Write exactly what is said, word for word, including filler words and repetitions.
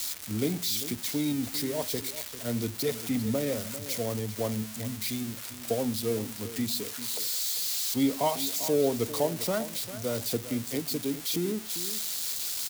links between Triotic and the Deputy Mayor, featuring one Eugene Bonzo Rodice. We asked for the contract that had been entered into